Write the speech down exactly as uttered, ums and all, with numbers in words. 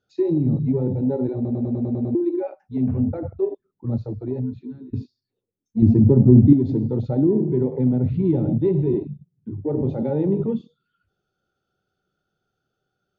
diseño iba a depender de la pública y en contacto con las autoridades nacionales y el sector productivo y el sector salud, pero emergía desde los cuerpos académicos